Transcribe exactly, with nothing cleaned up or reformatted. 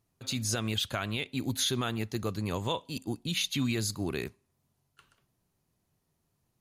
płacić za mieszkanie i utrzymanie tygodniowo i uiścił je z góry.